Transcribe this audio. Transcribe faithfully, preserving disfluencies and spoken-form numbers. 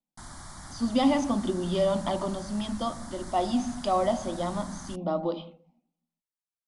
Sus viajes contribuyeron al conocimiento del país que ahora se llama Zimbabue.